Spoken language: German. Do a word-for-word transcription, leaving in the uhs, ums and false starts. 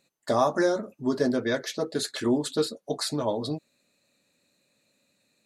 Gabler wurde in der Werkstatt des Klosters Ochsenhausen